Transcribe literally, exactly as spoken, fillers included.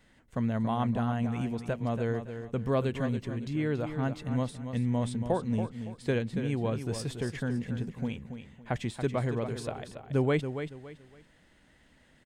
From their mom dying, the evil stepmother, the brother turned into a deer, the hunt, and most, and most importantly, stood out to me was the sister turned into the queen, how she stood by her brother's side. The way